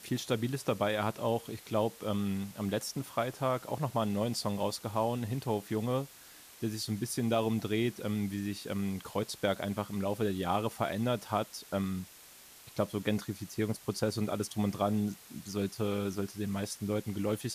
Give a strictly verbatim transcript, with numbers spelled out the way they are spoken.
viel Stabiles dabei. Er hat auch, ich glaube, ähm, am letzten Freitag auch nochmal einen neuen Song rausgehauen, Hinterhofjunge, der sich so ein bisschen darum dreht, ähm, wie sich ähm, Kreuzberg einfach im Laufe der Jahre verändert hat. Ähm, ich glaube, so Gentrifizierungsprozesse und alles drum und dran sollte, sollte den meisten Leuten geläufig